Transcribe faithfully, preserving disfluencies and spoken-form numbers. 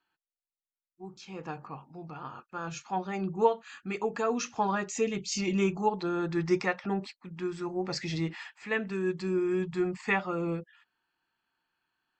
Ok, d'accord. Bon, bah, bah, je prendrai une gourde, mais au cas où, je prendrais, tu sais, les petits, les gourdes de, de Décathlon qui coûtent deux euros parce que j'ai flemme de, de, de me faire. euh,